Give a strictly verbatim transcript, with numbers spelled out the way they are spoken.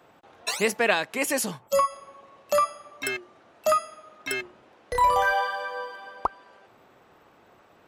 Espera, ¿qué es eso?